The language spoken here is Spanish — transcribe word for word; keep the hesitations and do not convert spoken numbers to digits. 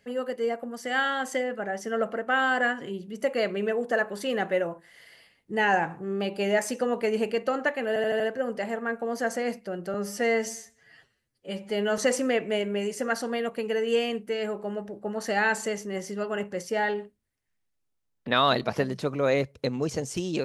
amigo que te diga cómo se hace, para ver si no los preparas. Y viste que a mí me gusta la cocina, pero nada, me quedé así como que dije, qué tonta que no le, le pregunté a Germán cómo se hace esto. Entonces, este, no sé si me, me, me dice más o menos qué ingredientes o cómo, pu- cómo se hace, si necesito algo en especial. No, el pastel de choclo es, es muy sencillo.